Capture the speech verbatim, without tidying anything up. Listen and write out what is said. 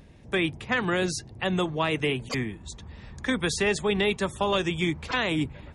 speed cameras and the way they're used. Cooper says we need to follow the U K